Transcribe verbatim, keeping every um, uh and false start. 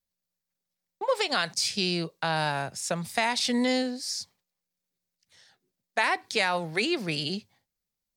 Moving on to uh, some fashion news. Bad gal Riri